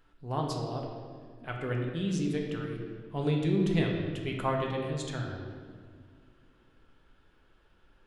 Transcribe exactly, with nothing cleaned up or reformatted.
Launcelot, after an easy victory, only doomed him to be carded in his turn.